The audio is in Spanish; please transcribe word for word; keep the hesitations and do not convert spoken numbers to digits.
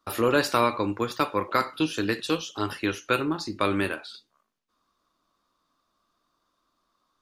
La flora estaba compuesta por cactus, helechos, angiospermas y palmeras.